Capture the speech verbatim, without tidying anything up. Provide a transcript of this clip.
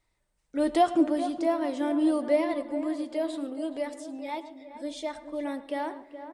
L'auteur-compositeur est Jean-Louis Aubert et les compositeurs sont Louis Aubert-Signac, Richard Kolinka,